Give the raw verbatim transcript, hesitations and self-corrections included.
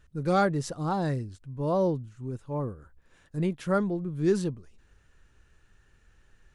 The guard's eyes bulged with horror, and he trembled visibly.